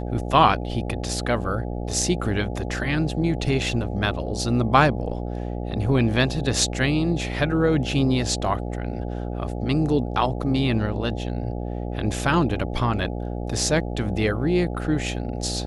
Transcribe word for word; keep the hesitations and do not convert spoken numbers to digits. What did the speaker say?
who thought he could discover the secret of the transmutation of metals in the Bible, and who invented a strange heterogeneous doctrine of mingled alchemy and religion, and founded upon it the sect of the Rosicrucians.